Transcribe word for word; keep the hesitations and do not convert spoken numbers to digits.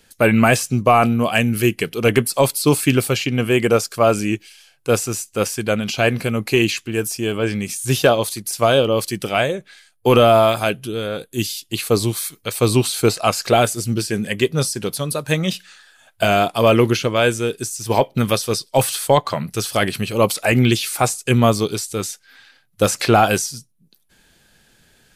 bei den meisten Bahnen nur einen Weg gibt? Oder gibt es oft so viele verschiedene Wege, dass quasi, dass es, dass sie dann entscheiden können, okay, ich spiele jetzt hier, weiß ich nicht, sicher auf die zwei oder auf die drei? Oder halt, äh, ich ich versuch, versuch's fürs Ass. Klar, es ist ein bisschen ergebnis-situationsabhängig, äh, aber logischerweise ist es überhaupt nicht was, was oft vorkommt. Das frage ich mich. Oder ob es eigentlich fast immer so ist, dass das klar ist.